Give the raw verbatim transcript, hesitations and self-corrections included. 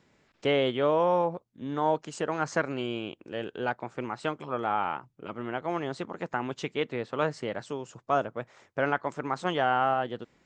que ellos no quisieron hacer ni el- la confirmación, claro, la, la primera comunión sí porque estaban muy chiquitos y eso lo decía, era su- sus padres, pues, pero en la confirmación ya, ya tú